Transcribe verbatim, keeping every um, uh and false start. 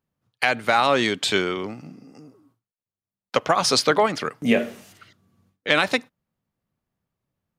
add value to the process they're going through. Yeah. And I think